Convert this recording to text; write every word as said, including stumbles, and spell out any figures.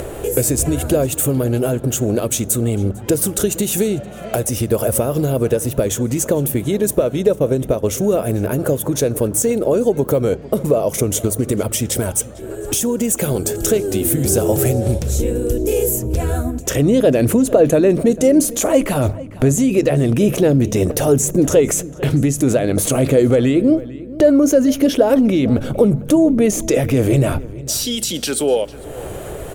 Es ist nicht leicht, von meinen alten Schuhen Abschied zu nehmen. Das tut richtig weh. Als ich jedoch erfahren habe, dass ich bei Schuhdiscount für jedes Paar wiederverwendbare Schuhe einen Einkaufsgutschein von zehn Euro bekomme, war auch schon Schluss mit dem Abschiedsschmerz. Schuhdiscount trägt die Füße auf Händen. Trainiere dein Fußballtalent mit dem Striker. Besiege deinen Gegner mit den tollsten Tricks. Bist du seinem Striker überlegen? Dann muss er sich geschlagen geben und du bist der Gewinner.